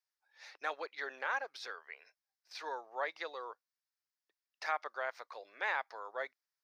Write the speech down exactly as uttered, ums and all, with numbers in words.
Now, what you're not observing through a regular topographical map or a regular